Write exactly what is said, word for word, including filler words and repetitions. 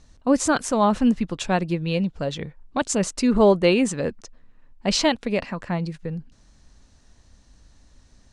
Oh, it's not so often that people try to give me any pleasure, much less two whole days of it. I shan't forget how kind you've been.